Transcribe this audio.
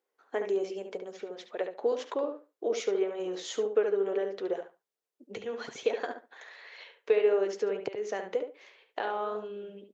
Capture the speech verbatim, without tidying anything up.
Al día siguiente nos fuimos para Cusco. Uy, oye, me dio súper duro la altura. Demasiado. Pero estuvo interesante. Am,